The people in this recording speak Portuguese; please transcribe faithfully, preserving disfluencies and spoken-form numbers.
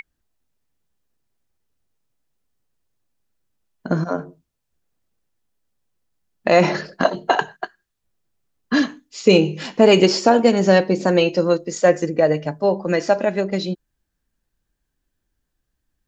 Aham. É, sim. Peraí, deixa eu só organizar meu pensamento. Eu vou precisar desligar daqui a pouco, mas só para ver o que a gente.